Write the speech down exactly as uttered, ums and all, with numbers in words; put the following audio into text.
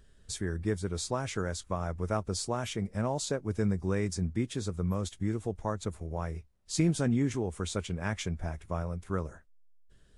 Sphere gives it a slasher-esque vibe without the slashing, and all set within the glades and beaches of the most beautiful parts of Hawaii. Seems unusual for such an action-packed violent thriller.